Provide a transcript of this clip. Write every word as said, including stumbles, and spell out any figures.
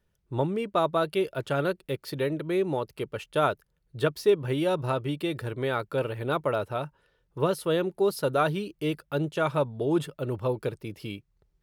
मम्मी-पापा के अचानक एक्सीडेंट में मौत के पश्चात, जब से भैया-भाभी के घर में आकर रहना पड़ा था, वह स्वयं को सदा ही एक अनचाहा बोझ अनुभव करती थी.